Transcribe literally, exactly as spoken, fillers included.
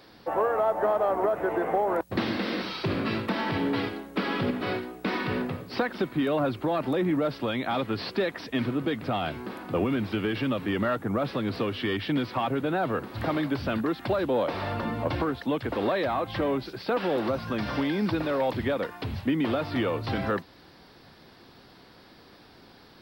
Bird, I've gone on record before. Sex appeal has brought lady wrestling out of the sticks into the big time. The women's division of the American Wrestling Association is hotter than ever. Coming December's Playboy. A first look at the layout shows several wrestling queens in there all together. Mimi Lesios in her